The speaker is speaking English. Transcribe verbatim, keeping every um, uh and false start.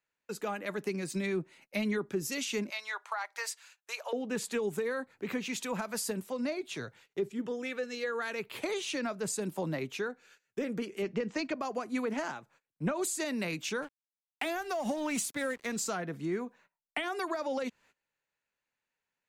is gone, everything is new, and your position and your practice, the old is still there because you still have a sinful nature. If you believe in the eradication of the sinful nature, then, be, then think about what you would have. No sin nature, and the Holy Spirit inside of you, and the revelation